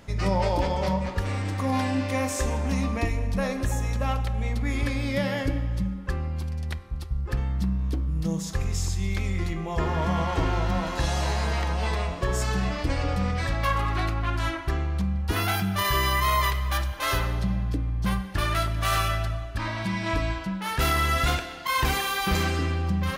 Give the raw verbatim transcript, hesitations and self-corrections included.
Con qué sublime intensidad mi bien nos quisimos.